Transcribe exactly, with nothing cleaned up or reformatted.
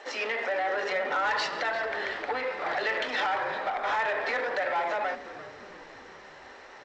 Seen it when I was young. आज तक कोई लड़की हाथ बाहर रखती है और वो दरवाजा बंद